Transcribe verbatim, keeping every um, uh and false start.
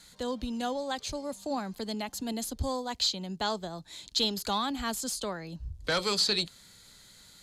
There will be no electoral reform for the next municipal election in Belleville. James Gaughan has the story. Belleville City